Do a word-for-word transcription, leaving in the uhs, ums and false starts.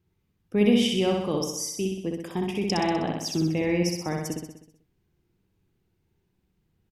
British yokels speak with country dialects from various parts of